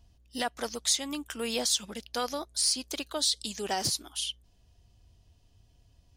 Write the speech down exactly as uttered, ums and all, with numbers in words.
La producción incluía sobre todo cítricos y duraznos.